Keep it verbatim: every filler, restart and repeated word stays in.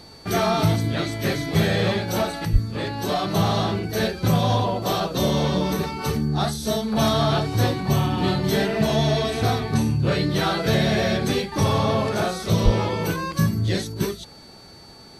Gracias que suenas de tu amante trovador, asomate, niña hermosa, dueña de mi corazón, y escucha.